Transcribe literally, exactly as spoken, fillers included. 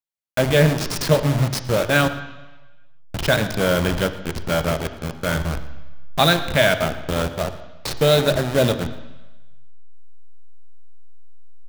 against Tottenham Hotspur. Now, I was chatting to Lee Judge yesterday about this, and I was saying, like, I don't care about Spurs, but Spurs are irrelevant.